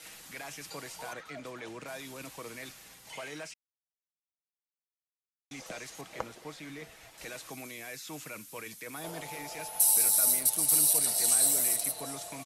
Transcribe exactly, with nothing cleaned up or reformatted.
Gracias por estar en W Radio. Bueno, coronel, ¿cuál es la situación militares? Porque no es posible que las comunidades sufran por el tema de emergencias, pero también sufren por el tema de violencia y por los